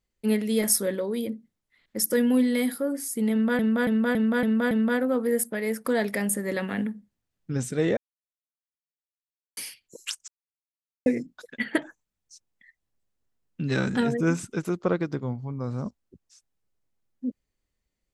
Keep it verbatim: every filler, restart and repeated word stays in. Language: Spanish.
En el día suelo huir. Estoy muy lejos, sin embargo, embargo, embargo, embargo, embargo, a veces parezco al alcance de la mano. ¿La estrella? Ya, A esto ver, es, esto es para que te confundas, ¿no?